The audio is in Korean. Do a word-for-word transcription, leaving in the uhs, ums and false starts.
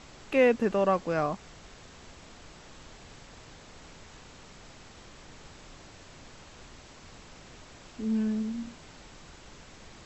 게 되더라고요. 음.